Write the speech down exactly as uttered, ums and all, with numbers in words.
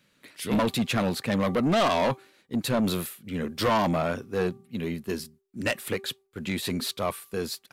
Sure. Multi-channels came along. But now, in terms of, you know, drama, the you know, there's Netflix producing stuff, there's